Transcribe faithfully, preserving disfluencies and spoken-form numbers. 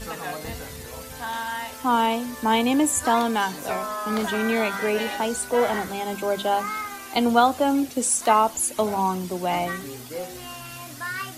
Hi. Hi, my name is Stella Mackler. I'm a junior at Grady High School in Atlanta, Georgia, and welcome to Stops Along the Way.